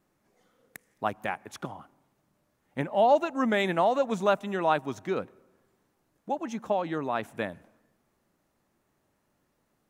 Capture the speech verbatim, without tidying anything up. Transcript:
Like that. It's gone. And all that remained and all that was left in your life was good. What would you call your life then?